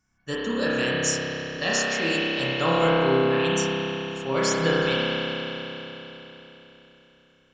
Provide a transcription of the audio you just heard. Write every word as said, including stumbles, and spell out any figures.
The two events, less trade and downward gold mines, forced the Mint